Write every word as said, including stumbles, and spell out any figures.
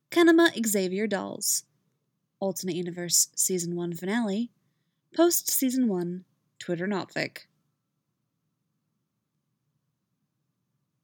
Kinema Xavier Dolls, Alternate Universe Season one Finale, Post-Season one, Twitter Notfic.